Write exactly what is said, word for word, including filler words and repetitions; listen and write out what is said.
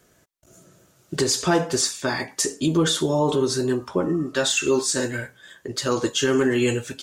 Despite this fact, Eberswalde was an important industrial centre until the German reunification.